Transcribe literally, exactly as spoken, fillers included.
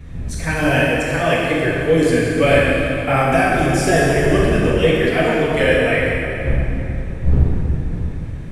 It's kind of it's kind of like pick your poison. But uh, that being said, when you're looking at the Lakers, I don't look at it like